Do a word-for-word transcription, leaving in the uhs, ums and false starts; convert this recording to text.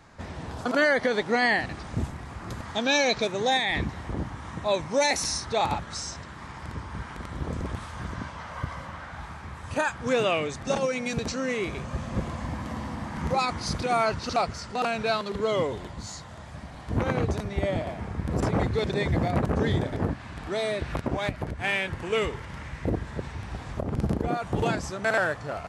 America the Grand. America the land of rest stops. Cat willows blowing in the tree. Rockstar trucks flying down the roads. Birds in the air. Sing a good thing about freedom. Red, white, and blue. God bless America.